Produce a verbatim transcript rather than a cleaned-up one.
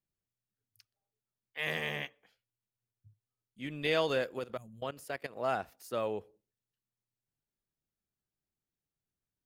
Eh. You nailed it with about one second left. So